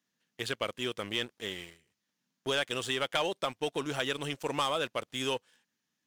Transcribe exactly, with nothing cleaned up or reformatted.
ese partido también eh, pueda que no se lleve a cabo. Tampoco Luis ayer nos informaba del partido